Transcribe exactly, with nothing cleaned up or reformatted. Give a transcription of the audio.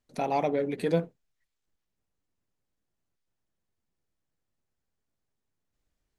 بتاع العربي قبل كده؟